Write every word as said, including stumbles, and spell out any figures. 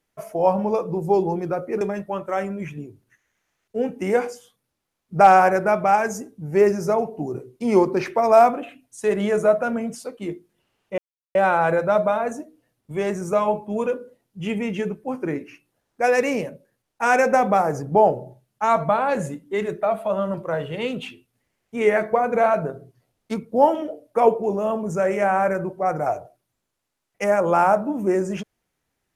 a fórmula do volume da perda, vai encontrar aí nos livros. Um terço da área da base vezes a altura. Em outras palavras, seria exatamente isso aqui. É a área da base vezes a altura dividido por três. Galerinha, área da base. Bom, a base, ele está falando para a gente que é quadrada. E como calculamos aí a área do quadrado? É lado vezes